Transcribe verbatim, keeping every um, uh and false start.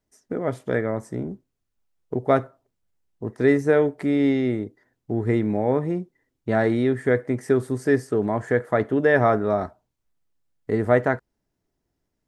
Eu acho legal assim. O quatro, o três é o que o rei morre. E aí o Shrek tem que ser o sucessor. Mas o Shrek faz tudo errado lá. Ele vai tacar